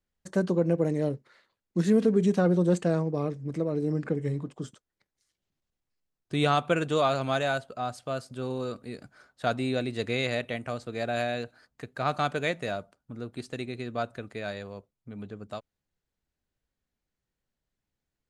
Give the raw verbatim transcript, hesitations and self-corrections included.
तो करने पड़ेंगे यार। उसी में तो बिजी था, अभी तो जस्ट आया हूँ बाहर, मतलब अरेंजमेंट करके ही कुछ कुछ। तो यहाँ पर जो आ- हमारे आस आसपास जो ये शादी वाली जगह है, टेंट हाउस वगैरह है, क- कहाँ कहाँ पे गए थे आप? मतलब किस तरीके की बात करके आए हो आप, मुझे बताओ।